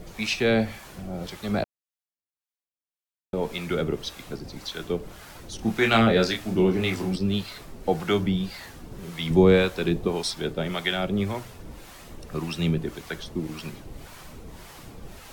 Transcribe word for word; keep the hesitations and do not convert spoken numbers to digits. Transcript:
spíše, řekněme, o indoevropských jazycích. Je to skupina jazyků doložených v různých obdobích vývoje, tedy toho světa imaginárního, různými typy textů, různých